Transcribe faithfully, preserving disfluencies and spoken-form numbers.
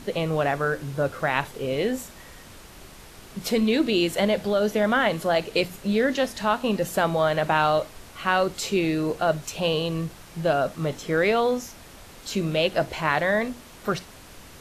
in whatever the craft is to newbies, and it blows their minds. Like, if you're just talking to someone about how to obtain the materials to make a pattern for